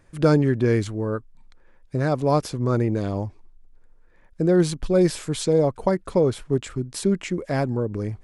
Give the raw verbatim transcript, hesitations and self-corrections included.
You've done your day's work and have lots of money now, and there is a place for sale quite close which would suit you admirably.